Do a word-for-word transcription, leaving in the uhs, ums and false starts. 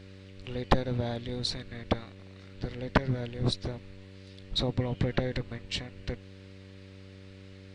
related values in it. Uh, the related values, the Sobel operator, it mentioned that